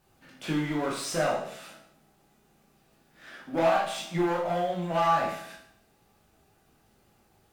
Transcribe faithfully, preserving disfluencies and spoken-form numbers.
to yourself. Watch your own life.